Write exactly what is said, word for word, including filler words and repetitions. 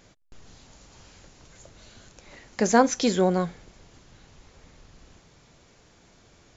казанский зона